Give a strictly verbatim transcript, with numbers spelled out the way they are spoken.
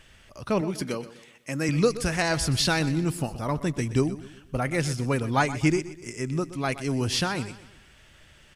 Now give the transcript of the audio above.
a couple of weeks ago, and they looked to have some shiny uniforms. I don't think they do, but I guess it's the way the light hit it. It looked like it was shiny.